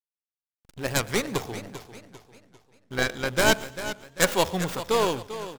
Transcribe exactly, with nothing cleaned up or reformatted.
להבין בחומוס, לדעת איפה החומוס הטוב,